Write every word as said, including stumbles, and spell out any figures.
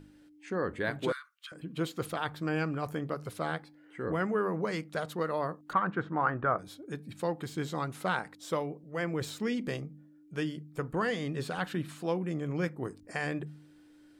Sure, Jack. Just, just the facts, ma'am, nothing but the facts. Sure. When we're awake, that's what our conscious mind does. It focuses on facts. So when we're sleeping, the the brain is actually floating in liquid. And